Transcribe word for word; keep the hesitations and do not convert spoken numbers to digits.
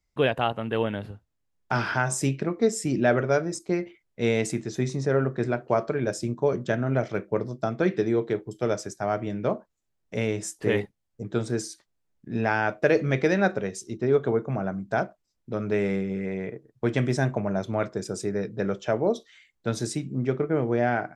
Está bastante bueno eso. Ajá, sí, creo que sí. La verdad es que, eh, si te soy sincero, lo que es la cuatro y la cinco ya no las recuerdo tanto y te digo que justo las estaba viendo. Sí. Este, entonces, la tres, me quedé en la tres y te digo que voy como a la mitad, donde pues ya empiezan como las muertes así de, de los chavos. Entonces, sí, yo creo que me voy a,